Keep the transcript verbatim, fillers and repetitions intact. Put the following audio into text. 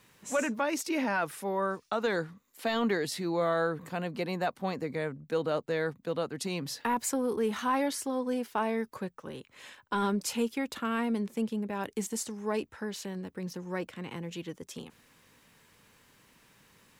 What advice do you have for other founders who are kind of getting to that point? They're going to build out their build out their teams. Absolutely. Hire slowly, fire quickly. Um, take your time in thinking about, is this the right person that brings the right kind of energy to the team?